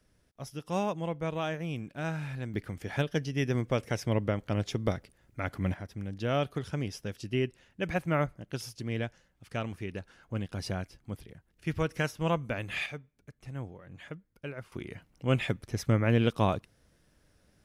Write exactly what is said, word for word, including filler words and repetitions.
أصدقاء مربع الرائعين، أهلا بكم في حلقة جديدة من بودكاست مربع من قناة شباك. معكم أنا حاتم النجار، كل خميس ضيف جديد نبحث معه عن قصص جميلة، أفكار مفيدة ونقاشات مثرية. في بودكاست مربع نحب التنوع، نحب العفوية، ونحب تسمع معنا اللقاء.